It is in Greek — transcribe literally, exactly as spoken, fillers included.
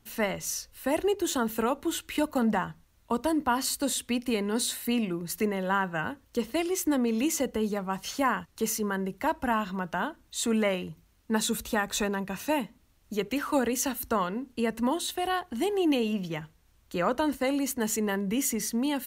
Φες φέρνει τους ανθρώπους πιο κοντά. Όταν πας στο σπίτι ενός φίλου στην Ελλάδα και θέλεις να μιλήσετε για βαθιά και σημαντικά πράγματα, σου λέει «Να σου φτιάξω έναν καφέ». Γιατί χωρίς αυτόν η ατμόσφαιρα δεν είναι ίδια. Και όταν θέλεις να συναντήσεις μία